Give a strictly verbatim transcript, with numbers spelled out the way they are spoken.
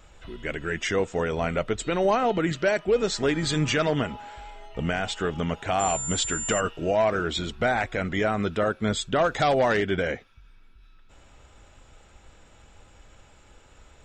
We've got a great show for you lined up. It's been a while, but he's back with us, ladies and gentlemen. The master of the macabre, Mister Dark Waters, is back on Beyond the Darkness. Dark, how are you today?